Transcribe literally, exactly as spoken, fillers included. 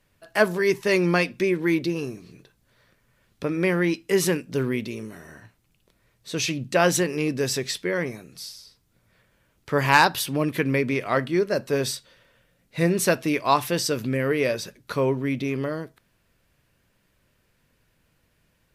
everything might be redeemed. But Mary isn't the Redeemer, so she doesn't need this experience. Perhaps one could maybe argue that this hints at the office of Mary as co-Redeemer.